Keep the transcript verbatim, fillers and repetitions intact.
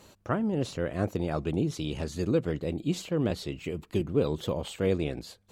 Prime Minister Anthony Albanese has delivered an Easter message of goodwill to Australians.